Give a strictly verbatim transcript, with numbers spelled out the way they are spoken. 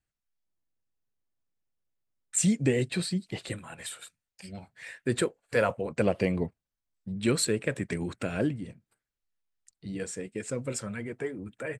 Sí, de hecho sí, es que man, eso es... no. De hecho, te la, po- te la tengo. Yo sé que a ti te gusta alguien y yo sé que esa persona que te gusta es